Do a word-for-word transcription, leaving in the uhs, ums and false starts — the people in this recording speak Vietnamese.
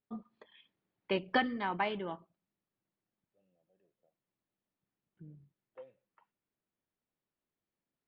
Cái cân nào bay được? Cân nào bay được hả? Ừ. Cân.